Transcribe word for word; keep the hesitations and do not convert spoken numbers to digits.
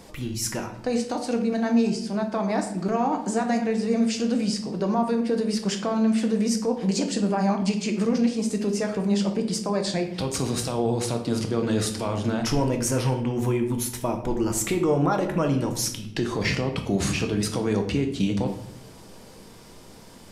Pieska. To jest to, co robimy na miejscu. Natomiast gro zadań realizujemy w środowisku, w domowym środowisku, szkolnym środowisku, gdzie przebywają dzieci w różnych instytucjach, również opieki społecznej. To, co zostało ostatnio zrobione, jest ważne. Członek zarządu województwa podlaskiego Marek Malinowski. Tych ośrodków środowiskowej opieki pod